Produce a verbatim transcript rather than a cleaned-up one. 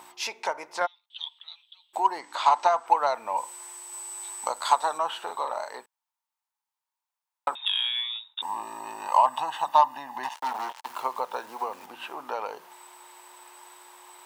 শিক্ষাবিদরা চক্রান্ত করে খাতা পোড়ানো বা খাতা নষ্ট করা অর্ধ শতাব্দীর বেশি শিক্ষকতা জীবন বিশ্ববিদ্যালয়ে